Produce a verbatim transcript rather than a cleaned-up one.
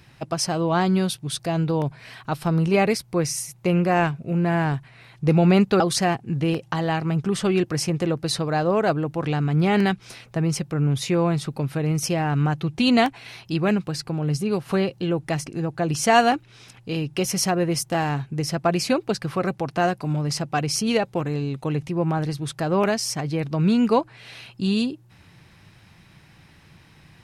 ha pasado años buscando a familiares, pues tenga una, de momento, causa de alarma. Incluso hoy el presidente López Obrador habló por la mañana, también se pronunció en su conferencia matutina y bueno, pues como les digo, fue loca- localizada. Eh, ¿Qué se sabe de esta desaparición? Pues que fue reportada como desaparecida por el colectivo Madres Buscadoras ayer domingo y